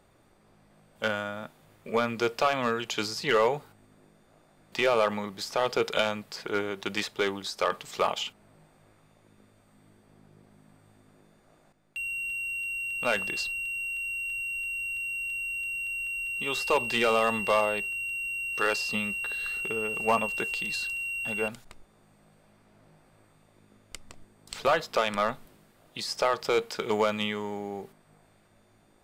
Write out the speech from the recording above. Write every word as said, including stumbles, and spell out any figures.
Uh, when the timer reaches zero, the alarm will be started and uh, the display will start to flash. Like this. You stop the alarm by pressing uh, one of the keys again. Flight timer is started when you